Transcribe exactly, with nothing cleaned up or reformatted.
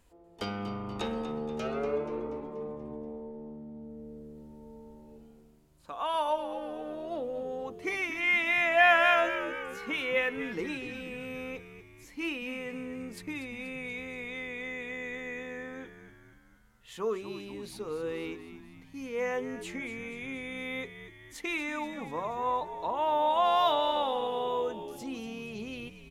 走天千里亲去，水随天去秋风